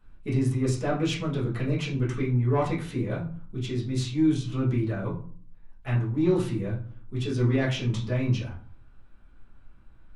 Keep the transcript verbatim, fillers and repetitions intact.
It is the establishment of a connection between neurotic fear, which is misused libido, and real fear, which is a reaction to danger.